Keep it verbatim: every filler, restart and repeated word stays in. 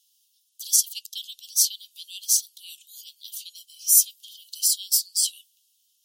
Tras efectuar reparaciones menores en Río Luján, a fines de diciembre regresó a Asunción.